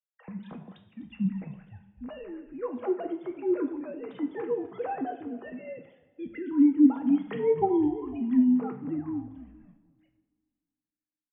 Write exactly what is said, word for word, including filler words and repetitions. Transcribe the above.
용품까지 챙긴다고요. 실제로 우크라이나 전쟁에 이 드론이 좀 많이 쓰이고 있는 것 같고요.